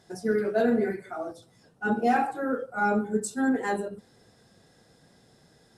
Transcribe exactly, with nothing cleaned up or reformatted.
Ontario Veterinary College. Um, after um, her term as a